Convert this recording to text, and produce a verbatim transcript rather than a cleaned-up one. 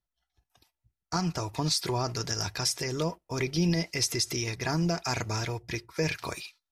Antaŭ konstruado de la kastelo origine estis tie granda arbaro pri kverkoj.